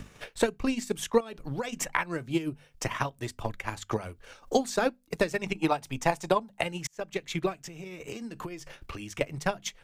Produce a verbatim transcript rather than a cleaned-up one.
So please subscribe, rate and review to help this podcast grow. Also, if there's anything you'd like to be tested on, any subjects you'd like to hear in the quiz, please get in touch.